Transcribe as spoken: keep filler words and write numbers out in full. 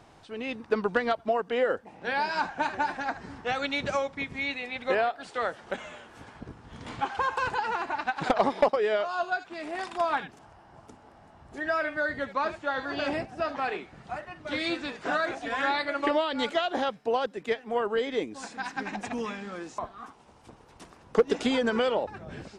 So we need them to bring up more beer. Yeah, yeah. We need the O P P. They need to go yeah. to the liquor store. Oh yeah. Oh look, you hit one. You're not a very good bus driver. You hit somebody. Jesus Christ, you're dragging them. Come on, you got to have blood to get more ratings. It's good in school anyways. Put the key in the middle.